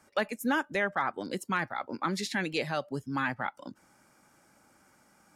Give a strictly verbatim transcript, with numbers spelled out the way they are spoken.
Like, it's not their problem. It's my problem. I'm just trying to get help with my problem.